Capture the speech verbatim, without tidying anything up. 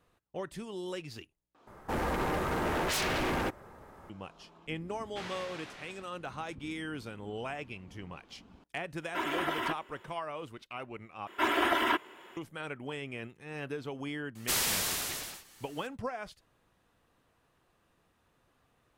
or too lazy. Too much. In normal mode, it's hanging on to high gears and lagging too much. Add to that the over-the-top Recaros, which I wouldn't opt for. Roof-mounted wing, and eh, there's a weird mix. But when pressed,